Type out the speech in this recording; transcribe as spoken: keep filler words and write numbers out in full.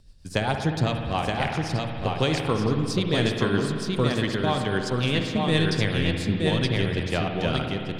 Disaster Tough Podcast, Disaster Tough the place for emergency managers, first responders, and humanitarians who want to get the job done.